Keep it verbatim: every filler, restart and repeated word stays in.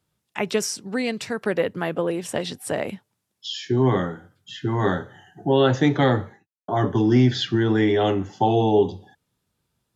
I just reinterpreted my beliefs, I should say. Sure, sure. Well, I think our our beliefs really unfold